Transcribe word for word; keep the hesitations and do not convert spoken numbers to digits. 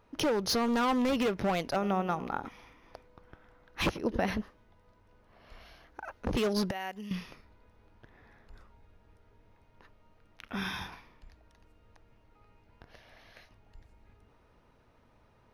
killed, so now I'm negative points. Oh no, no, I'm not. I feel bad. Feels bad.